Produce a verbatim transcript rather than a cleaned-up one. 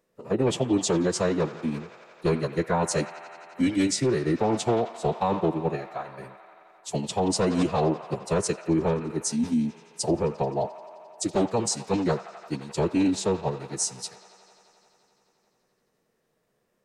喺呢個充滿罪嘅世入邊，讓人嘅價值遠遠超離你當初所頒佈俾我哋嘅誡命。從創世以後，人就一直背向你嘅旨意，走向墮落，直到今時今日，仍然做啲傷害你嘅事情。